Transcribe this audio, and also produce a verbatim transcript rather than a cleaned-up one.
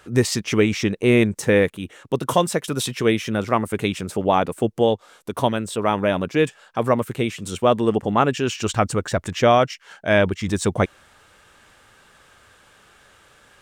this situation in Turkey. But the context of the situation has ramifications for wider football. The comments around Real Madrid have ramifications as well. The Liverpool manager's just had to accept a charge, uh, which he did so quite